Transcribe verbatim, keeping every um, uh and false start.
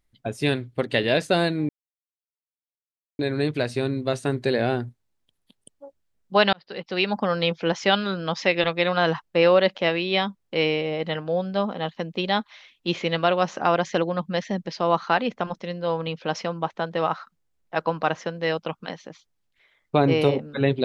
Inflación, porque allá están en una inflación bastante elevada. Bueno, estu- estuvimos con una inflación, no sé, creo que era una de las peores que había eh, en el mundo, en Argentina, y sin embargo hace- ahora hace algunos meses empezó a bajar y estamos teniendo una inflación bastante baja a comparación de otros meses. ¿Cuánto fue Em, la